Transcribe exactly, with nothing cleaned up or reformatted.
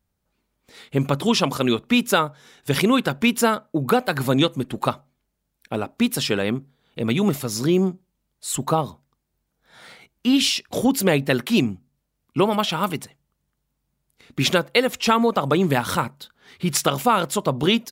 הם פתחו שם חנויות פיצה, וכינו את הפיצה עוגת עגבניות מתוקה. על הפיצה שלהם הם היו מפזרים סוכר. איש חוץ מהאיטלקים לא ממש אהב את זה. בשנת אלף תשע מאות ארבעים ואחת הצטרפה ארצות הברית